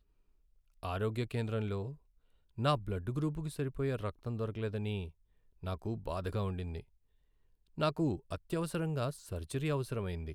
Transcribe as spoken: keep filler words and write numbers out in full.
ఆరోగ్య కేంద్రంలో నా బ్లడ్ గ్రూపుకి సరిపోయే రక్తం దొరకలేదని నాకు బాధగా ఉండింది. నాకు అత్యవసరంగా సర్జరీ అవసరమైంది.